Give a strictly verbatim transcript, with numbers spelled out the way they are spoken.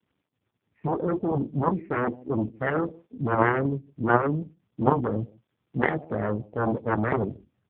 She opened new shops in Paris, Milan, Rome, Luga, Moscow, and Oman.